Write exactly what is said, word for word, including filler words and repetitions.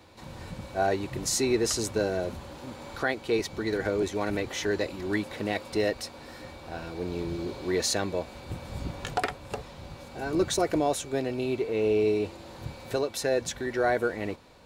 Uh, you can see this is the crankcase breather hose. You want to make sure that you reconnect it uh, when you reassemble. Uh, looks like I'm also going to need a Phillips head screwdriver and a